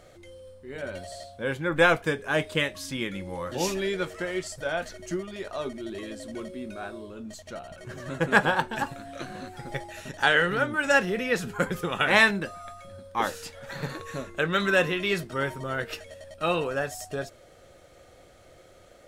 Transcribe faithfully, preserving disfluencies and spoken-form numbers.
Yes. There's no doubt that I can't see anymore. Only the face that truly uglies would be Madeline's child. I remember that hideous birthmark. And art. I remember that hideous birthmark. Oh, that's that's